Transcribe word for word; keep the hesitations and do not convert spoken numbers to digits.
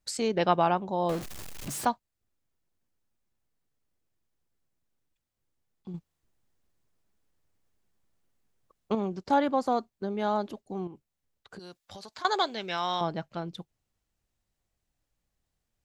혹시 내가 말한 거 있어? 응, 응, 느타리 버섯 넣으면 조금 그 버섯 하나만 넣으면 약간 좀